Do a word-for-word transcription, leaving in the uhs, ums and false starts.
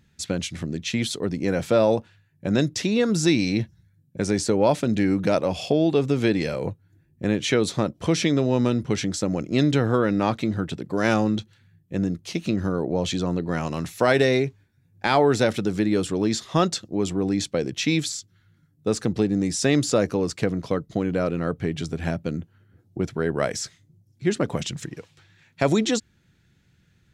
suspension from the Chiefs or the N F L. And then T M Z, as they so often do, got a hold of the video, and it shows Hunt pushing the woman, pushing someone into her and knocking her to the ground, and then kicking her while she's on the ground. On Friday, hours after the video's release, Hunt was released by the Chiefs, thus completing the same cycle as Kevin Clark pointed out in our pages that happened with Ray Rice. Here's my question for you. Have we just